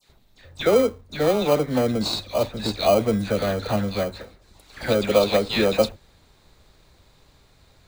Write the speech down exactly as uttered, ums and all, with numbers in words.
There, there are a lot of moments off of this album that I kind of like heard that I was like, yeah, that's